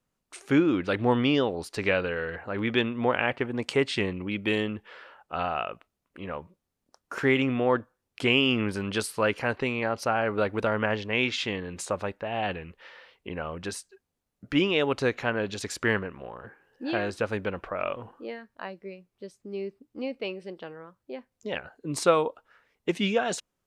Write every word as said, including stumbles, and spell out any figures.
food, like more meals together. Like we've been more active in the kitchen. We've been, uh, you know, creating more games and just like kind of thinking outside, like with our imagination and stuff like that. And, you know, just being able to kind of just experiment more yeah. has definitely been a pro. Yeah, I agree. Just new, new things in general. Yeah. Yeah. And so if you guys